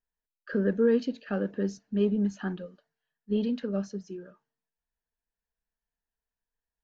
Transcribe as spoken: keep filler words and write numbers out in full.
Calibrated calipers may be mishandled, leading to loss of zero.